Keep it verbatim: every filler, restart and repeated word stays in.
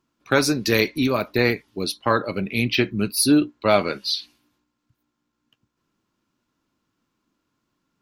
Present-day Iwate was part of an ancient Mutsu province.